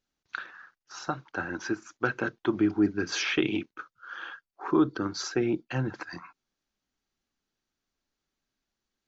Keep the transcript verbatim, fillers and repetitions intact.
Sometimes it's better to be with the sheep, who don't say anything.